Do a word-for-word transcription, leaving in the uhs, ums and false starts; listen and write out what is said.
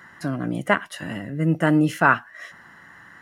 sono la mia età, cioè venti anni fa.